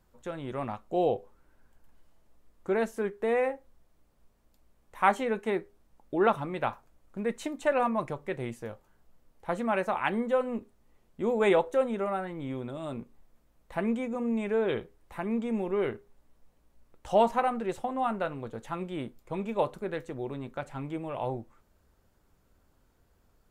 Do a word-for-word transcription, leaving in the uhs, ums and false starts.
역전이 일어났고, 그랬을 때 다시 이렇게 올라갑니다. 근데 침체를 한번 겪게 돼 있어요. 다시 말해서 안전, 요 왜 역전이 일어나는 이유는 단기금리를, 단기물을 더 사람들이 선호한다는 거죠. 장기, 경기가 어떻게 될지 모르니까 장기물, 아우,